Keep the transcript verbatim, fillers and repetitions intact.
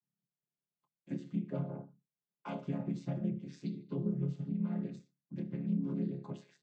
Explicaba a que a pesar de que sí, todos los animales, dependiendo del ecosistema,